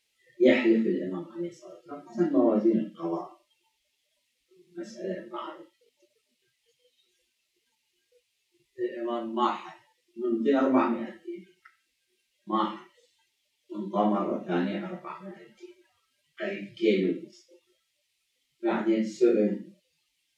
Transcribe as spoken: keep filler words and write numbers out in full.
يحلف الإمام عليه الصلاة والسلام حسب موازين القضاء، مسألة معروفة. الإمام ما حلف، نعطي أربعمائة دينار، ما حلف، نعطى مرة ثانية أربعمائة دينار، قريب كيلو. بعدين سئل